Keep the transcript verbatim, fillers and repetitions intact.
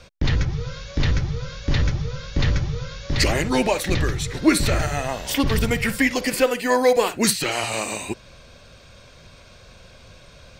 Giant robot slippers with sound. Slippers that make your feet look and sound like you're a robot with sound.